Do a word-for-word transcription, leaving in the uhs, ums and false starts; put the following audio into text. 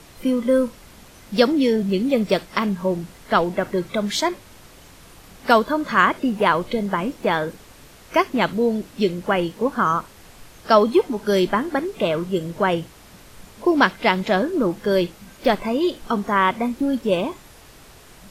phiêu lưu, giống như những nhân vật anh hùng cậu đọc được trong sách. Cậu thông thả đi dạo trên bãi chợ, các nhà buôn dựng quầy của họ. Cậu giúp một người bán bánh kẹo dựng quầy. Khuôn mặt rạng rỡ nụ cười, cho thấy ông ta đang vui vẻ.